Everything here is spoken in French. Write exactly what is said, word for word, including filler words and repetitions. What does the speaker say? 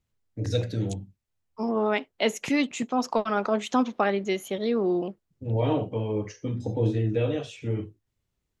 Exactement. Ouais, ouais. Est-ce que tu penses qu'on a encore du temps pour parler des séries ou... Ouais, on peut- tu peux me proposer une dernière si tu veux.